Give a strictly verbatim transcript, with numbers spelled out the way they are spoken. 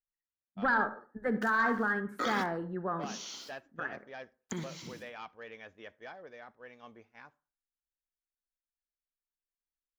Well, um, the guidelines say you won't. Right. That's the right. F B I. But were they operating as the F B I, or were they operating on behalf